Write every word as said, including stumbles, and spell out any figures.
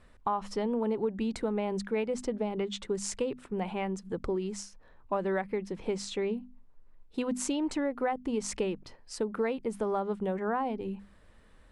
Often, when it would be to a man's greatest advantage to escape from the hands of the police or the records of history, he would seem to regret the escape, so great is the love of notoriety.